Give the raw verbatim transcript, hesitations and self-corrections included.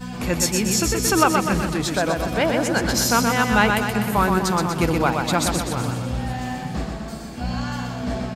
Kids' heads. So that's a lovely thing to do straight off the bat, isn't it? Just somehow make and find the time to get away, just with one.